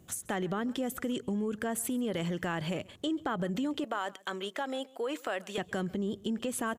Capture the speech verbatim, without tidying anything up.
तालिबान के अस्करी उमूर का सीनियर एहलकार है। इन पाबंदियों के बाद अमेरिका में कोई फर्द या कंपनी इनके साथ